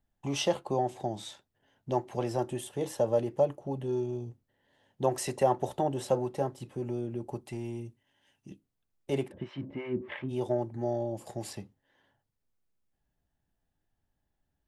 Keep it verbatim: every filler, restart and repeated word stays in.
plus cher qu'en France. Donc pour les industriels, ça valait pas le coup de... Donc c'était important de saboter un petit peu le, le côté électricité, prix, rendement français.